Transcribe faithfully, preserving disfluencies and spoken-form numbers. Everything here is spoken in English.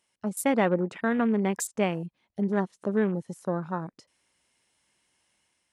I said I would return on the next day, and left the room with a sore heart.